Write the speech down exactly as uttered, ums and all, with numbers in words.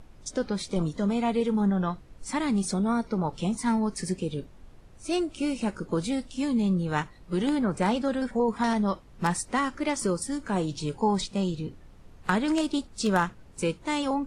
人として認められるものの、さらにその後も研鑽を続ける。せんきゅうひゃくごじゅうきゅうねんには、ブルーのザイドルフォーハーのマスタークラスを数回受講している。アルゲリッチは、絶対音